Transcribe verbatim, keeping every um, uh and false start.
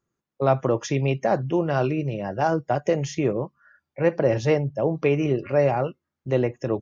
La proximitat d'una línia d'alta tensió representa un perill real d'electrocució.